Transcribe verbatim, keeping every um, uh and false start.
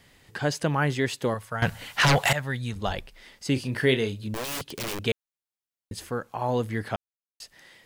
Customize your storefront however you like, so you can create a unique and engaging experience for all of your customers.